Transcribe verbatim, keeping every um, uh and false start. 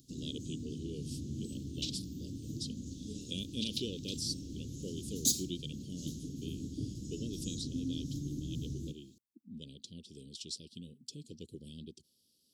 a lot of people who have, you know, lost loved ones. And, and, I, and I feel like that's, you know, very therapeutic and empowering for me. But one of the things that I like to remind everybody when I talk to them is just like, you know, take a look around at the